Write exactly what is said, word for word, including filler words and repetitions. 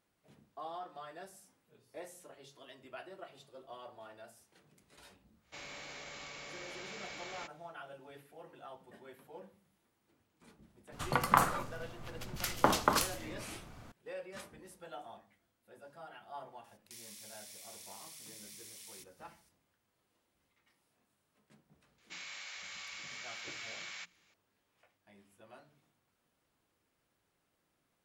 ار ماينس اس راح يشتغل عندي، بعدين راح يشتغل ار ماينس. اذا جينا طلعنا هون على الويف فورم، الاوتبوت ويف فورم بتقريبا درجه ثلاثين درجه الارياس، الارياس بالنسبه لار، فاذا كان ار واحد اثنين ثلاثه اربعه خلينا ننزلها شوي لتحت. ناخذ هون هي الزمن